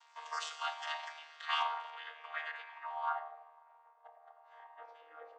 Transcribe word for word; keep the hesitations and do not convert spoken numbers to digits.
A person like that can be powerfully anointed and not.